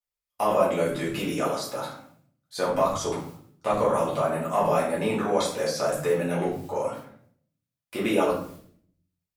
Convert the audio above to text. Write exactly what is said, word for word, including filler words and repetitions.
Avain löytyy kivijalasta. Se on paksu, takorautainen avain ja niin ruosteessa, ettei mennä lukkoon. Kivijal...